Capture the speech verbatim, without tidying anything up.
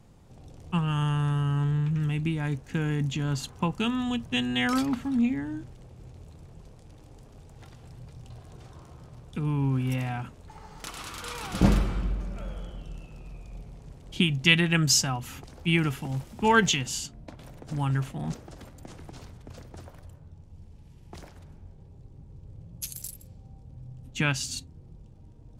Um, maybe I could just poke him with an arrow from here. Ooh, yeah. He did it himself. Beautiful. Gorgeous. Wonderful. Just